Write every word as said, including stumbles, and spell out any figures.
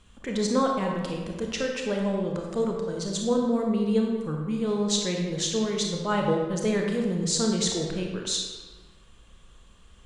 It does not advocate that the church lay hold of the photoplays as one more medium for re-illustrating the stories of the Bible as they are given in the Sunday school papers.